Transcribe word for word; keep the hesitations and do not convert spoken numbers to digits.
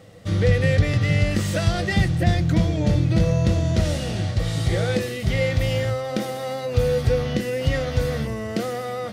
Veremedi saadetten kovuldum, gölgemi aldım yanıma,